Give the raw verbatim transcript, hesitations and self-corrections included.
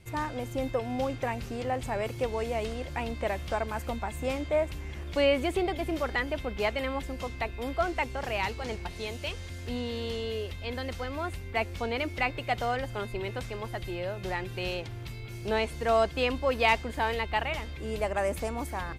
Me siento muy tranquila al saber que voy a ir a interactuar más con pacientes. Pues yo siento que es importante porque ya tenemos un contacto, un contacto real con el paciente y en donde podemos poner en práctica todos los conocimientos que hemos adquirido durante nuestro tiempo ya cruzado en la carrera. Y le agradecemos a,